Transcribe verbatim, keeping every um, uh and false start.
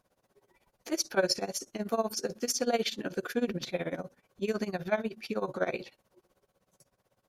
This process involves a distillation of the crude material, yielding a very pure grade.